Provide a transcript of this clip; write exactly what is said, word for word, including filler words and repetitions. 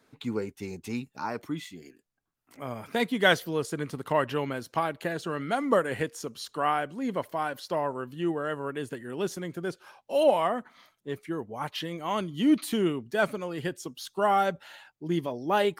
Thank you, A T and T. I appreciate it. Uh, thank you guys for listening to the Car Jomez podcast. Remember to hit subscribe, leave a five-star review wherever it is that you're listening to this, or if you're watching on YouTube, definitely hit subscribe, leave a like,